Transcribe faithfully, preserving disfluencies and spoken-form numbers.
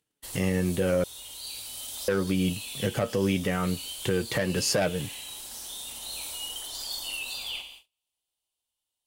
and uh, their lead uh, cut the lead down to ten to seven.